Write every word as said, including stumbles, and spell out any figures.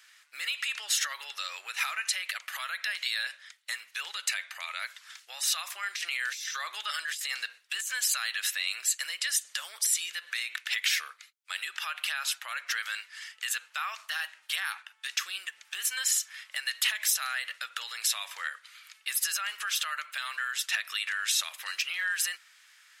Many people struggle, though, with how to take a product idea and build a tech product, while software engineers struggle to understand the business side of things, and they just don't see the big picture. My new podcast, Product Driven, is about that gap between business and the tech side of building software. It's designed for startup founders, tech leaders, software engineers, and